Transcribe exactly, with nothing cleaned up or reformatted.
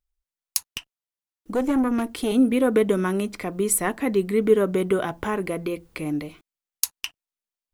Godhiambo ma kiny biro bedo mang'ich kabisa ka digri biro bedo apar gadek kende.